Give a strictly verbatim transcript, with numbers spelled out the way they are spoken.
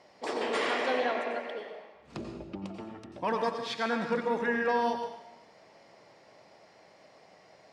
장점이라고 생각해. 어느덧 시간은 흐르고 흘러